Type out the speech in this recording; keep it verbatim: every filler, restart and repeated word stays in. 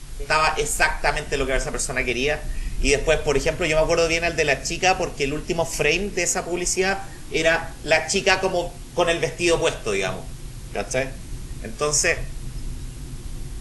estaba exactamente lo que esa persona quería. Y después, por ejemplo, yo me acuerdo bien el de la chica, porque el último frame de esa publicidad era la chica como con el vestido puesto, digamos, ¿cachai? Entonces